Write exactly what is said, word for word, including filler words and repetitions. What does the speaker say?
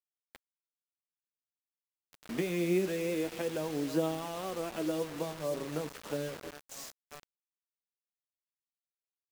بيريح لو زار على الظهر نفخه